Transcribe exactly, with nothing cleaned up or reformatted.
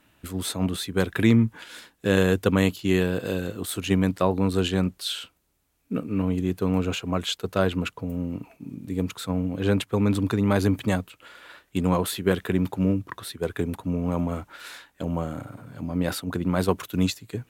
evolução do cibercrime, uh, também aqui uh, uh, o surgimento de alguns agentes, não, não iria tão longe a chamar-lhes estatais, mas com, digamos que são agentes pelo menos um bocadinho mais empenhados. E não é o cibercrime comum, porque o cibercrime comum é uma, é uma, é uma ameaça um bocadinho mais oportunística,